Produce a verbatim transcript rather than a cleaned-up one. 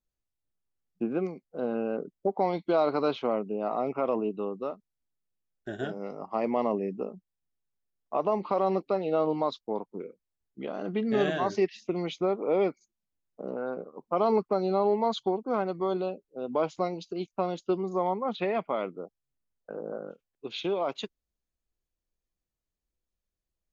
Bizim e, çok komik bir arkadaş vardı ya. Ankaralıydı o da. Hı E, hı. Haymanalıydı. Adam karanlıktan inanılmaz korkuyor. Yani bilmiyorum He. nasıl yetiştirmişler. Evet. e, Karanlıktan inanılmaz korkuyor. Hani böyle e, başlangıçta ilk tanıştığımız zamanlar şey yapardı. E, ışığı açık